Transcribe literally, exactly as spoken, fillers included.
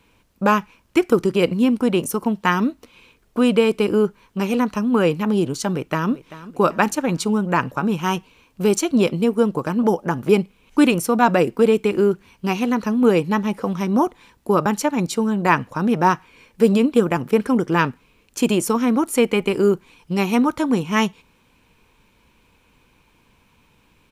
ba. Tiếp tục thực hiện nghiêm quy định số không tám quy đê tê u ngày hai mươi lăm tháng mười năm hai nghìn không trăm mười tám của Ban Chấp hành Trung ương Đảng khóa mười hai về trách nhiệm nêu gương của cán bộ đảng viên, quy định số ba mươi bảy quy đê tê u ngày hai mươi lăm tháng mười năm hai nghìn không trăm hai mươi mốt của Ban Chấp hành Trung ương Đảng khóa mười ba về những điều đảng viên không được làm, chỉ thị số hai mươi mốt xê tê tê u ngày hai mươi mốt tháng mười hai